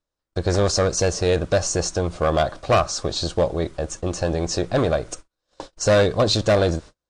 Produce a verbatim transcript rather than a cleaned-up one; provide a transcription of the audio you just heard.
because also it says here the best system for a Mac Plus, which is what we, it's intending to emulate. So once you've downloaded